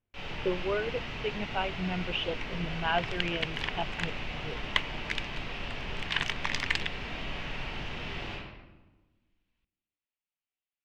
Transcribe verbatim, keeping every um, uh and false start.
The word signifies membership in the Masorean ethnic group.